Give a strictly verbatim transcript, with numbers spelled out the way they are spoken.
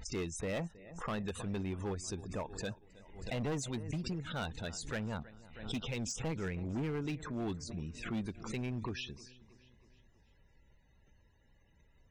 "'Tis there," cried the familiar voice of the doctor, and as with beating heart I sprang up, he came staggering wearily towards me through the clinging bushes.